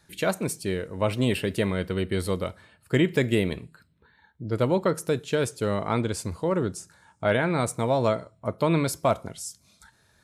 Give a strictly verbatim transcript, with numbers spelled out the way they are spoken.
В частности, важнейшая тема этого эпизода – в криптогейминг. До того, как стать частью Andreessen Horowitz, Ариана основала Autonomous Partners.